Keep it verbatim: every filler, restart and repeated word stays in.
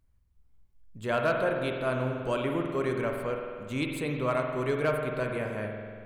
ਜ਼ਿਆਦਾਤਰ ਗੀਤਾਂ ਨੂੰ ਬਾਲੀਵੁੱਡ ਕੋਰੀਓਗ੍ਰਾਫਰ ਜੀਤ ਸਿੰਘ ਦੁਆਰਾ ਕੋਰੀਓਗ੍ਰਾਫ ਕੀਤਾ ਗਿਆ ਹੈ।